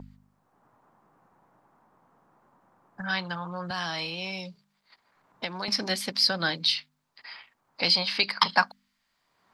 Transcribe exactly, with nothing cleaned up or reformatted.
Ai, não, não dá. Aí é muito decepcionante. Que a gente fica tá